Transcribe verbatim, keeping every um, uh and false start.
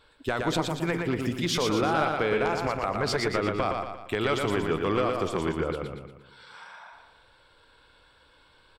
Και ακούσα αυτή την εκπληκτική σολάρα, περάσματα μέσα και τα λοιπά. Και λέω στο βίντεο, το λέω αυτό στο βίντεο, ας πούμε.